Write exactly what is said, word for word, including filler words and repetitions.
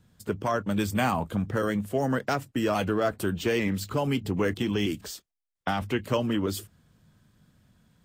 The department is now comparing former F B I Director James Comey to WikiLeaks. After Comey was